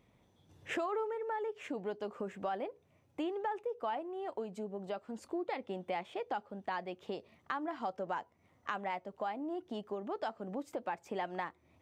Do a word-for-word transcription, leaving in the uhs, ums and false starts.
শোরুমের মালিক সুব্রত ঘোষ বলেন, তিন বালতি কয়েন নিয়ে ওই যুবক যখন স্কুটার কিনতে আসে তখন তা দেখে আমরা হতবাক। আমরা এত কয়েন নিয়ে কি করব তখন বুঝতে পারছিলাম না।